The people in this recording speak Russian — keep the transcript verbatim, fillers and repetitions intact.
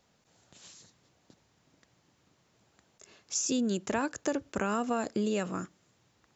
синий трактор право лево